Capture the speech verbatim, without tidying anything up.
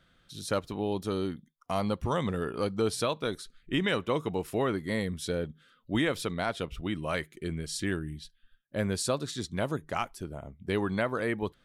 susceptible to on the perimeter. Like the Celtics, Ime Udoka before the game said, we have some matchups we like in this series. And the Celtics just never got to them. They were never able